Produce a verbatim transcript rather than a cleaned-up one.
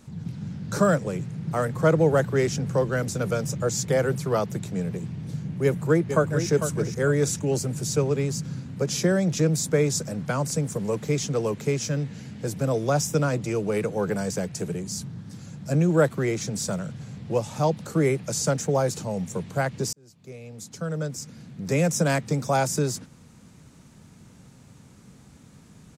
Currently, our incredible recreation programs and events are scattered throughout the community. We have great partnerships with area schools and facilities, but sharing gym space and bouncing from location to location has been a less than ideal way to organize activities. A new recreation center will help create a centralized home for practices, games, tournaments, dance and acting classes,